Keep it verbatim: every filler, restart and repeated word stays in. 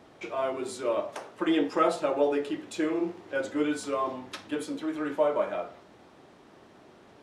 I was uh, pretty impressed how well they keep a tune, as good as um, Gibson three thirty-five I had.